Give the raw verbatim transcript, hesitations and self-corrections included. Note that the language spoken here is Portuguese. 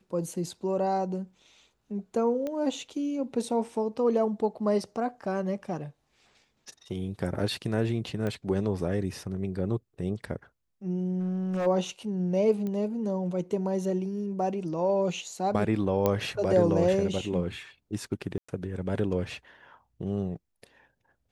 pode ser explorada. Então, acho que o pessoal falta olhar um pouco mais pra cá, né, cara? Sim, cara. Acho que na Argentina, acho que Buenos Aires, se eu não me engano, tem, cara. Hum, eu acho que neve, neve não. Vai ter mais ali em Bariloche, sabe? Bariloche, Punta del Bariloche, era Leste. Bariloche. Isso que eu queria saber, era Bariloche. Um,